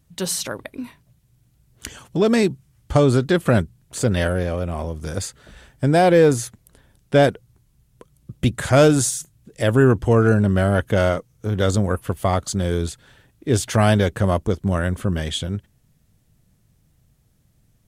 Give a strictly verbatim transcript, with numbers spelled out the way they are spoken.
disturbing. Well, let me pose a different scenario in all of this, and that is that because every reporter in America who doesn't work for Fox News is trying to come up with more information,